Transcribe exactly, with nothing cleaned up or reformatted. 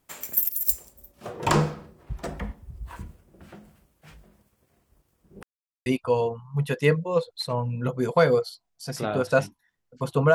dedico mucho tiempo son los videojuegos. O sea, si tú Claro, estás sí. acostumbrado